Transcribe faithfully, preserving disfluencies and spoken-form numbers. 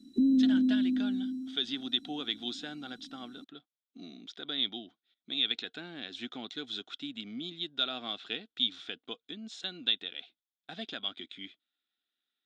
Tu sais, dans le temps à l'école, là, vous faisiez vos dépôts avec vos scènes dans la petite enveloppe, là. Hum, c'était bien beau. Mais avec le temps, ce vieux compte-là vous a coûté des milliers de dollars en frais, puis vous ne faites pas une scène d'intérêt. Avec la banque Q,